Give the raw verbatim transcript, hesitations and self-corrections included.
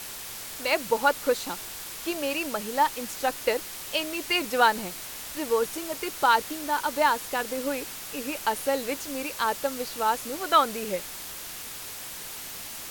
ਮੈਂ ਬਹੁਤ ਖੁਸ਼ ਹਾਂ ਕੀ ਮੇਰੀ ਮਹਿਲਾ ਇੰਸਟ੍ਰਕਟਰ ਇੰਨੀ ਧੀਰਜਵਾਨ ਹੈ। ਰਿਵਰਸਿੰਗ ਅਤੇ ਪਾਰਕਿੰਗ ਦਾ ਅਭਿਆਸ ਕਰਦੇ ਹੋਏ ਇਹ ਅਸਲ ਵਿੱਚ ਮੇਰੇ ਆਤਮ ਵਿਸ਼ਵਾਸ ਨੂੰ ਵਧਾਉਂਦੀ ਹੈ।